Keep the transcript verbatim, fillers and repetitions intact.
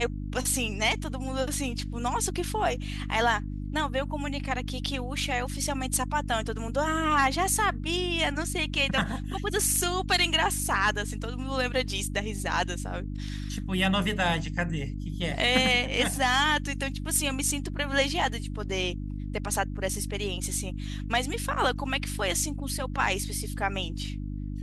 eu, assim, né? Todo mundo assim, tipo, nossa, o que foi? Aí lá, não, veio comunicar aqui que Usha é oficialmente sapatão. E todo mundo, ah, já sabia, não sei o que. Então, uma coisa super engraçada, assim, todo mundo lembra disso, da risada, sabe? Tipo, e a novidade, cadê? O que que é? É, exato. Então, tipo assim, eu me sinto privilegiada de poder ter passado por essa experiência, assim. Mas me fala, como é que foi, assim, com seu pai, especificamente?